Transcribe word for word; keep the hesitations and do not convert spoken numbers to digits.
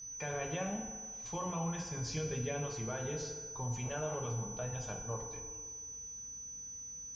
Cagayán forma una extensión de llanos y valles, confinada por las montañas al norte.